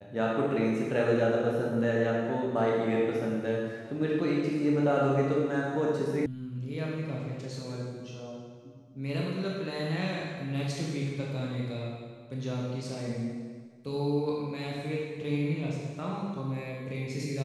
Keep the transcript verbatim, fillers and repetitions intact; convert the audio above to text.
या आपको ट्रेन से ट्रैवल ज़्यादा पसंद है या आपको बाय एयर पसंद है? तो मेरे को एक चीज़ ये बता दोगे तो मैं आपको अच्छे से। हुँ, ये आपने काफ़ी अच्छा सवाल पूछा। मेरा मतलब प्लान है नेक्स्ट वीक तक आने का पंजाब की साइड। तो मैं फिर ट्रेन में ही आ सकता हूँ, तो मैं ट्रेन से सीधा